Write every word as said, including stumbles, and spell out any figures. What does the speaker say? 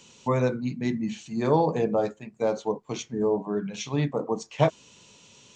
way that meat made me feel, and I think that's what pushed me over initially. But what's kept